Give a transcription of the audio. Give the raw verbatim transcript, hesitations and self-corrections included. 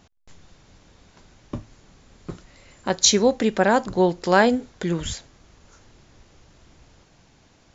от чего препарат голдлайн плюс